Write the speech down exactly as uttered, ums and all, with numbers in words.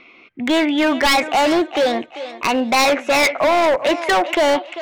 give you guys anything, and they'll say, oh, it's okay,